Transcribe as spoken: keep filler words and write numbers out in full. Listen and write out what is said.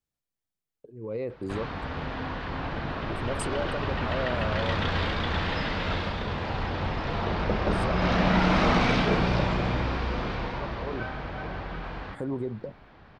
روايات بالظبط. وفي نفس الوقت اخدك معايا اه. بالظبط. بالظبط هقول لك. حلو جدا.